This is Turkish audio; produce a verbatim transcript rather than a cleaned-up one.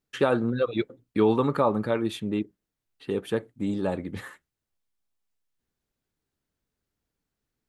Hoş geldin. Merhaba. Yo- Yolda mı kaldın kardeşim deyip şey yapacak değiller gibi.